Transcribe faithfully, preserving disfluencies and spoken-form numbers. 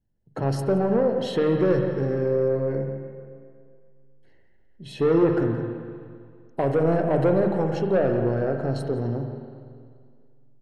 Kastamonu şeyde e, şeye yakın. Adana Adana'ya komşu galiba ya Kastamonu.